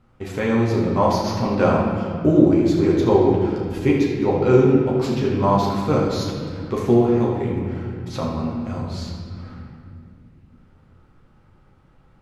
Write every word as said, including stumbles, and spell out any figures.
It fails and the masks come down. Always, we are told, fit your own oxygen mask first before helping someone else.